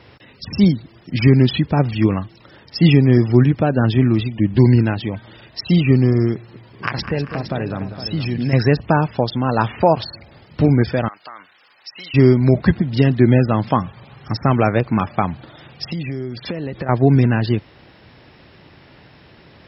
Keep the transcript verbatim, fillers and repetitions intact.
Si je ne suis pas violent, si je ne évolue pas dans une logique de domination, si je ne harcèle pas par exemple, si je n'exerce pas forcément la force pour me faire entendre, si je m'occupe bien de mes enfants ensemble avec ma femme, si je fais les travaux ménagers